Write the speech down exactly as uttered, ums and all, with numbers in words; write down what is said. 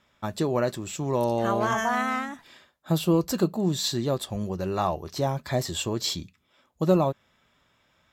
啊，就我来主述咯。好啊。他说这个故事要从我的老家开始说起。我的老